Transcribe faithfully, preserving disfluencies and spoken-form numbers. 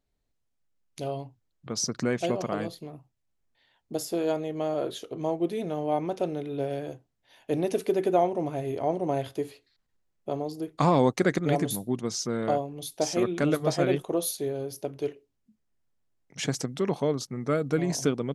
اه. بس تلاقي ايوه فلاتر عادي. خلاص ما. بس يعني ما ش- موجودين. هو عامة ال- النيتف كده كده عمره ما هي عمره ما هيختفي. فاهم قصدي؟ اه هو كده كده يعني نيتف مست... موجود، بس اه بس مستحيل بتكلم مثلا مستحيل ايه، الكروس يستبدله. مش هيستبدله خالص، لان ده ده ليه اه. استخدامات